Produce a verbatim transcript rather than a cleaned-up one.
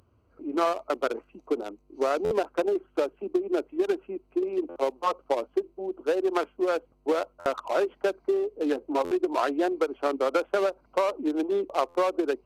اینا بررسی کنن و این محکمه سیاسی به این نتیجه رسید که این انتخابات فاسد بود، غیر مشروع است و خواهش کرد که یک مورد معین برشان داده شود تا یعنی افراد